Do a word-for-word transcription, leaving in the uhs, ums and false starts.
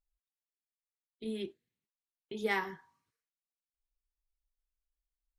Y- yeah.